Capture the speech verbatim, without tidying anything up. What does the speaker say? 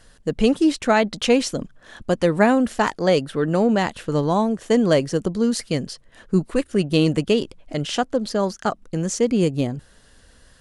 The Pinkies tried to chase them, but their round, fat legs were no match for the long, thin legs of the Blueskins, who quickly gained the gate and shut themselves up in the city again.